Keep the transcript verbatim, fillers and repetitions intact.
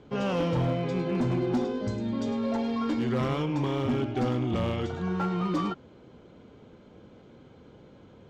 Irama dan lagu